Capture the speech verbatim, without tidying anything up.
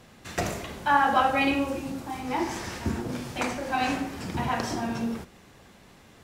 Uh, Bob Rainey will be playing next. Um, thanks for coming. I have some